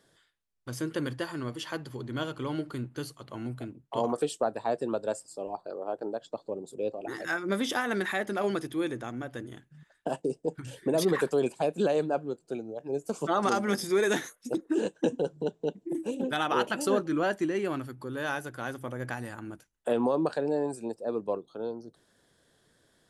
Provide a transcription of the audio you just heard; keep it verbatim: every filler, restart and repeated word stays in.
بس انت مرتاح انه مفيش حد فوق دماغك اللي هو ممكن تسقط او ممكن هو تقع. مفيش بعد حياة المدرسة الصراحة، يعني ما عندكش ضغط ولا مسؤوليات ولا حاجة. مفيش اعلى من حياة اول ما تتولد عامة يعني. من مفيش قبل ما حاجة. تتولد، حياة اللي هي من قبل ما تتولد، احنا لسه في اه، ما قبل الطب. ما تتولد. ده انا هبعت لك صور دلوقتي ليا وانا في الكلية، عايزك عايز افرجك عليها عامة. المهم خلينا ننزل نتقابل برضه، خلينا ننزل.